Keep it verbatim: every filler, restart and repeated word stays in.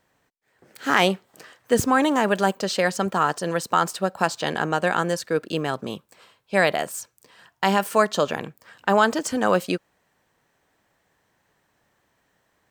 Hi. This morning I would like to share some thoughts in response to a question a mother on this group emailed me. Here it is. I have four children. I wanted to know if you